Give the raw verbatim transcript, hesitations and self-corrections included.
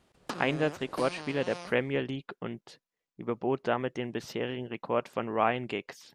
Einsatzrekordspieler der Premier League und überbot damit den bisherigen Rekord von Ryan Giggs.